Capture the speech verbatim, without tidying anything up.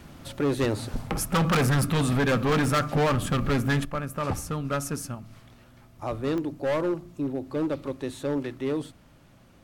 Presença. Estão presentes todos os vereadores. A quórum, senhor presidente, para a instalação da sessão. Havendo quórum, invocando a proteção de Deus